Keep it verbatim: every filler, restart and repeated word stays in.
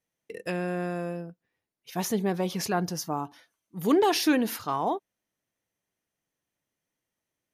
äh, ich weiß nicht mehr, welches Land es war. Wunderschöne Frau.